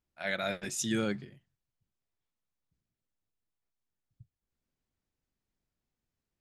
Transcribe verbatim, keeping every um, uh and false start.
agradecido de que